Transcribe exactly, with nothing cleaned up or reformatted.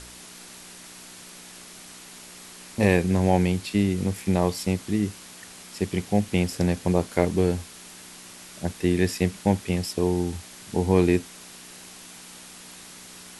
É, normalmente no final sempre, sempre compensa, né? Quando acaba a trilha, sempre compensa o, o rolê.